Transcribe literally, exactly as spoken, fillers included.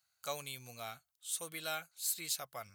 गावनि मुङा सबिला श्रीसापान।